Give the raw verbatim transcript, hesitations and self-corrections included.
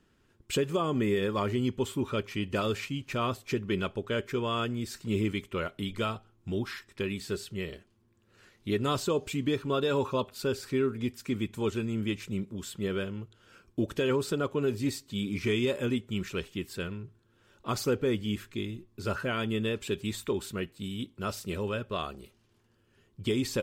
Před vámi je, vážení posluchači, další část četby na pokračování z knihy Viktora Huga Muž, který se směje. Jedná se o příběh mladého chlapce s chirurgicky vytvořeným věčným úsměvem, u kterého se nakonec zjistí, že je elitním šlechticem, a slepé dívky, zachráněné před jistou smrtí na sněhové pláni. Děj se